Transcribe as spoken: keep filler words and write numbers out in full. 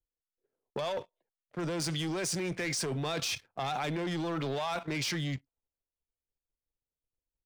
Well, for those of you listening, thanks so much. Uh, I know you learned a lot. Make sure you